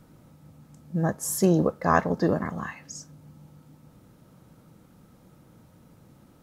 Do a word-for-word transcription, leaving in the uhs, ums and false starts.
And let's see what God will do in our lives.